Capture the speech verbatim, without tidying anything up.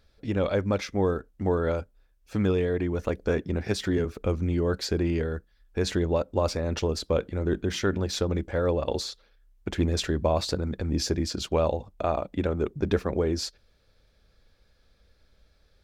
you know, I have much more more uh, familiarity with like the, you know, history of, of New York City or history of Los Angeles, but, you know, there, there's certainly so many parallels between the history of Boston and, and these cities as well. Uh, you know, the, the different ways